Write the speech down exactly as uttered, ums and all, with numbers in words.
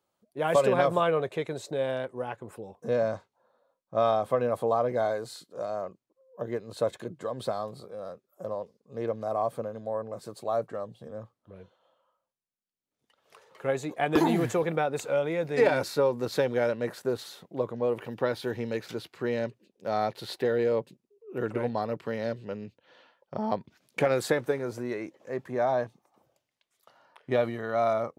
Yeah, I funny still enough, have mine on a kick and snare rack and floor. Yeah. Uh, funny enough, a lot of guys uh, are getting such good drum sounds. Uh, I don't need them that often anymore unless it's live drums, you know. Right. Crazy. And then you were talking about this earlier. The... Yeah, so the same guy that makes this locomotive compressor, he makes this preamp. Uh, it's a stereo or dual mono preamp, and um, kind of the same thing as the A P I. You have your uh,